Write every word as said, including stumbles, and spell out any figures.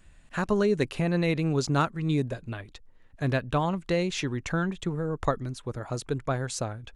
Happily, the cannonading was not renewed that night, and at dawn of day she returned to her apartments with her husband by her side.